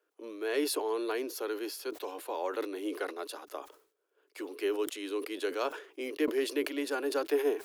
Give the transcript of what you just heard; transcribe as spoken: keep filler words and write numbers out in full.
میں اس on line service سے تحفہ آرڈر نہیں کرنا چاہتا کیونکہ وہ چیزوں کی جگہ اینٹیں بھیجنے کے لیے جانے جاتے ہیں۔